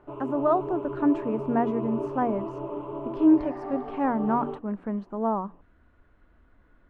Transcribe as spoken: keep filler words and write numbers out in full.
As the wealth of the country is measured in slaves, the king takes good care not to infringe the law.